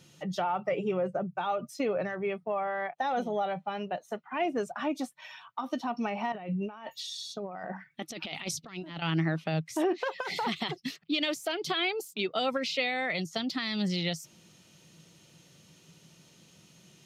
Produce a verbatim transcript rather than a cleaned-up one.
job that he was about to interview for. That was a lot of fun, but surprises, I just, off the top of my head, I'm not sure. That's okay. I sprung that on her, folks. You know, sometimes you overshare and sometimes you just